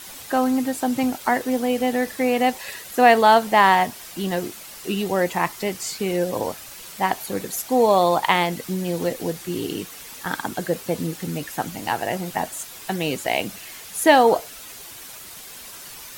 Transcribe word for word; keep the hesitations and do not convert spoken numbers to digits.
going into something art related or creative. So I love that, you know, you were attracted to that sort of school and knew it would be um, a good fit and you can make something of it. I think that's amazing. So